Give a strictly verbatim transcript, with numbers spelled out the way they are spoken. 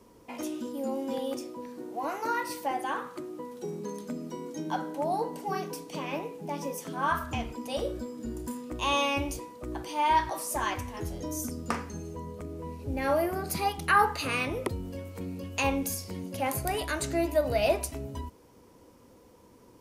You will need one large feather, a ballpoint pen that is half empty, and a pair of side cutters. Now we will take our pen and carefully unscrew the lid.